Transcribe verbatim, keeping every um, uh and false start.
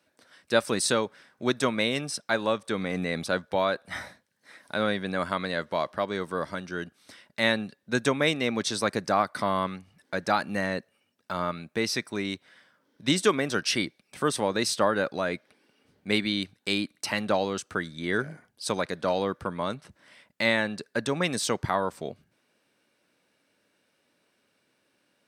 Definitely. So with domains, I love domain names. I've bought, I don't even know how many I've bought, probably over a hundred. And the domain name, which is like a .com, a .net, um, basically, these domains are cheap. First of all, they start at like maybe eight, ten dollars per year, so like a dollar per month. And a domain is so powerful.